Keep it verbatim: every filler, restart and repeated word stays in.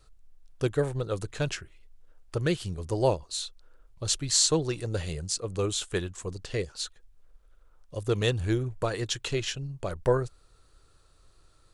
The government of the country, the making of the laws, must be solely in the hands of those fitted for the task, of the men who, by education, by birth,